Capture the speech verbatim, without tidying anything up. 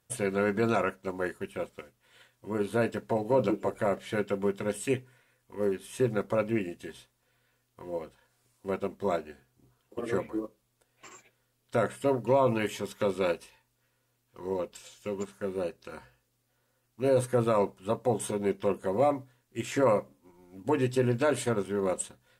на вебинарах на моих участвовать. Вы за эти полгода, пока все это будет расти, вы сильно продвинетесь вот, в этом плане учебы. Так, что главное еще сказать? Вот, что бы сказать-то? Ну, я сказал, за полцены только вам. Еще будете ли дальше развиваться?